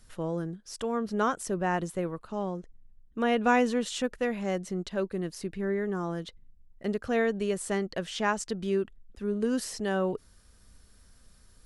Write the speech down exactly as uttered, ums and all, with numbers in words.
full and storms not so bad as they were called. My advisers shook their heads in token of superior knowledge and declared the ascent of Shasta Butte through loose snow